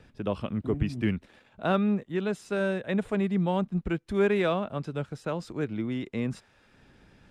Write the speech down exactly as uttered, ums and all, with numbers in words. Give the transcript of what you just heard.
so daar gaan inkopies mm. doen. Um, julle is uh, einde van hierdie maand in Pretoria, ons het nou gesels oor Louis en